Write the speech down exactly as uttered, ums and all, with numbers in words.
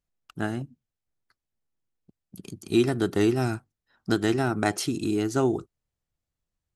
Đấy, ý là đợt đấy là đợt đấy là bà chị dâu